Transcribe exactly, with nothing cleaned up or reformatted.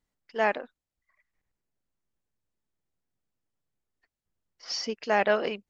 Claro, sí, claro. Y